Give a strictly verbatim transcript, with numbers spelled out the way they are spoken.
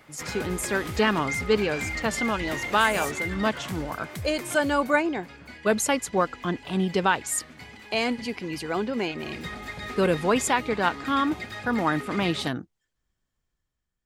to insert demos, videos, testimonials, bios, and much more. It's a no-brainer. Websites work on any device. And you can use your own domain name. Go to voice actor dot com for more information.